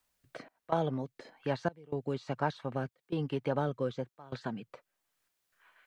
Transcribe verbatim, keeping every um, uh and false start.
palmut ja saviruukuissa kasvavat pinkit ja valkoiset balsamit.